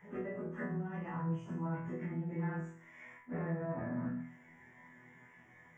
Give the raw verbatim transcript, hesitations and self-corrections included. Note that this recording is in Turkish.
Pedagog kadınlara gelmiştim artık hani biraz e,